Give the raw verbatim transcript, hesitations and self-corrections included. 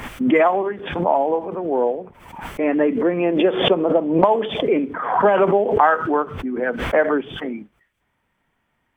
galleries from all over the world, and they bring in just some of the most incredible artwork you have ever seen.